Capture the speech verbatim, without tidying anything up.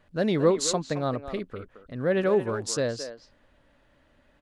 Then he wrote something on a paper and read it over and says,